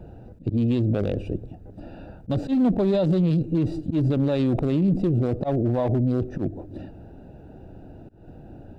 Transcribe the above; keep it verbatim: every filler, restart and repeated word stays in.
її збереження. На сильно пов'язані із, із землею українців звертав увагу Мірчук.